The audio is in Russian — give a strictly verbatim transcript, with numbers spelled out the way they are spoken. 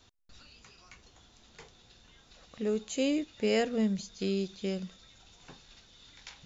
включи первый мститель